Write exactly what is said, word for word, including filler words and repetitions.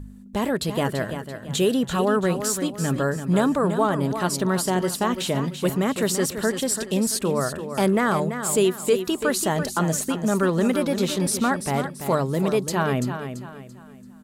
Better together. Better together. J D Power ranks Sleep Number number, number one in customer satisfaction with mattresses purchased in-store. And now, save fifty percent on the Sleep Number limited edition smart bed for a limited time.